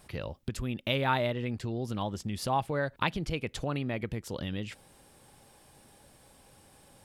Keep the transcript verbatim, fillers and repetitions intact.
kill. Between A I editing tools and all this new software, I can take a twenty megapixel image